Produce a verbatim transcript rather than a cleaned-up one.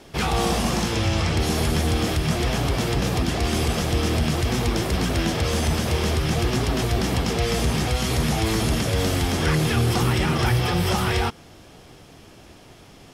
Rectifier, rectifier.